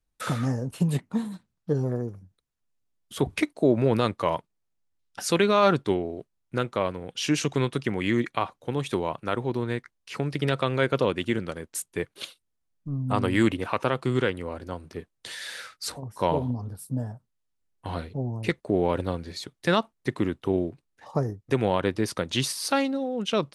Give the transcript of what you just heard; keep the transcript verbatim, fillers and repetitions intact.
かね。じええ、そう、結構もうなんか、それがあると、なんかあの、就職の時も言う、あ、この人は、なるほどね、基本的な考え方はできるんだね、つって、うあの、有ん。利に働くぐらいにはあれなんで、そっあ、そうか、なんですね。はい。はい。結構あれなんですよ。ってなってくると、はい。でもあれですか、実際の、じゃあ